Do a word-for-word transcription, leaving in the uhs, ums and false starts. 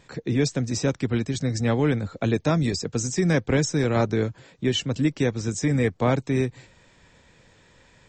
Ёсць там дзесяткі палітычных зняволеных, але там ёсць апазіцыйная прэса і радыё, ёсць шматлікія апазіцыйныя партыі,